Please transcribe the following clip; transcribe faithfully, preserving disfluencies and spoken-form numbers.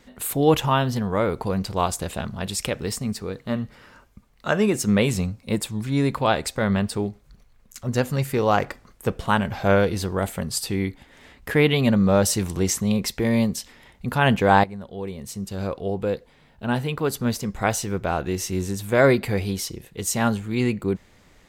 four times in a row, according to Last F M. I just kept listening to it, and I think it's amazing. It's really quite experimental. I definitely feel like The Planet Her is a reference to creating an immersive listening experience and kind of dragging the audience into her orbit. And I think what's most impressive about this is it's very cohesive. It sounds really good.